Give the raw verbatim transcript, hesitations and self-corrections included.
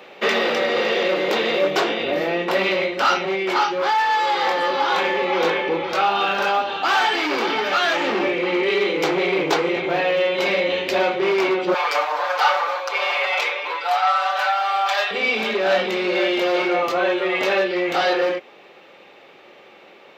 Ali Ali Ali